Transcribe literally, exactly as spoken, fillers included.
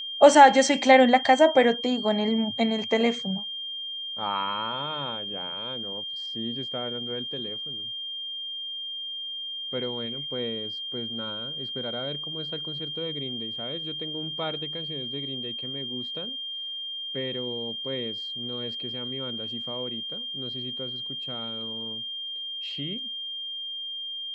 O sea, yo soy claro en la casa, pero te digo en el, en el teléfono. Ah, ya, no, pues sí, yo estaba hablando del teléfono. Pero bueno, pues, pues nada, esperar a ver cómo está el concierto de Green Day, ¿sabes? Yo tengo un par de canciones de Green Day que me gustan, pero pues no es que sea mi banda así favorita. No sé si tú has escuchado She.